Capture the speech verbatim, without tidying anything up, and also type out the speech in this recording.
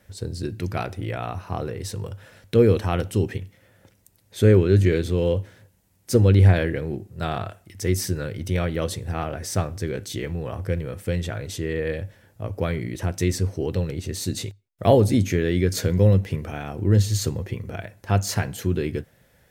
甚至杜卡迪啊、哈雷什么都有他的作品，所以我就觉得说这么厉害的人物，那这一次呢一定要邀请他来上这个节目，然后跟你们分享一些呃关于他这一次活动的一些事情。然后我自己觉得一个成功的品牌啊，无论是什么品牌，它产出的一个